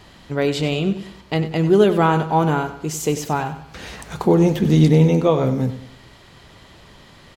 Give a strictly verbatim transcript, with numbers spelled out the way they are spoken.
regime, and, and will Iran honour this ceasefire? According to the Iranian government,